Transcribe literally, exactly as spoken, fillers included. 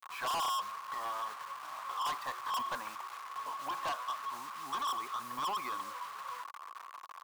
job at a high-tech company, we've got literally a million